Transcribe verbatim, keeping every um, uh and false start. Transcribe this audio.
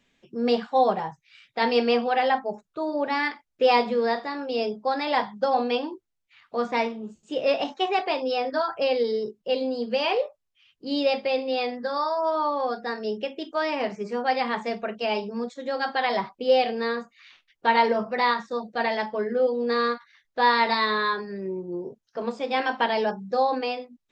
mejoras. También mejora la postura, te ayuda también con el abdomen. O sea, si- es que es dependiendo el, el nivel y dependiendo también qué tipo de ejercicios vayas a hacer, porque hay mucho yoga para las piernas, para los brazos, para la columna, para, mm, ¿cómo se llama? Para el abdomen.